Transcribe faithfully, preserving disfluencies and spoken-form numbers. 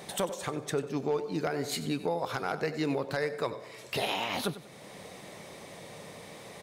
계속 상처 주고 이간시키고 하나 되지 못하게끔 계속